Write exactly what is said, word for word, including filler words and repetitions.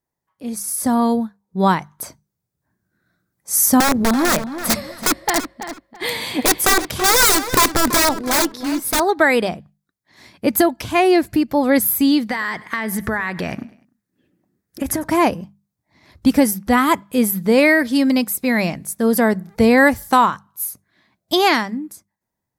is so what? So what? It's okay if people don't like you celebrating. It's okay if people receive that as bragging. It's okay. Because that is their human experience. Those are their thoughts. And